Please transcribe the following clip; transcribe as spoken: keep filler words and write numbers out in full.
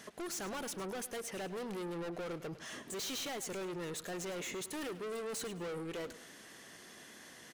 Баку Самара смогла стать родным для него городом. Защищать родину и скользящую историю было его судьбой, уверяет